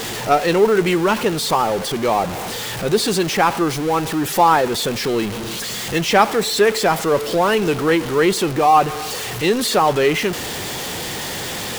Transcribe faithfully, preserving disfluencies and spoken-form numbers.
uh, in order to be reconciled to God. Uh, this is in chapters one through five, essentially. In chapter six, after applying the great grace of God in salvation,